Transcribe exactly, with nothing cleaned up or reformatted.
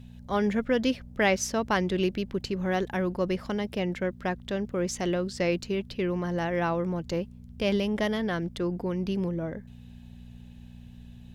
অন্ধ্ৰ প্ৰদেশ প্ৰাচ্য পাণ্ডুলিপি পুথিভঁৰাল আৰু গৱেষণা কেন্দ্ৰৰ প্ৰাক্তন পৰিচালক জয়ধীৰ থিৰুমালা ৰাওৰ মতে তেলেংগানা নামটো গোণ্ডী মূলৰ।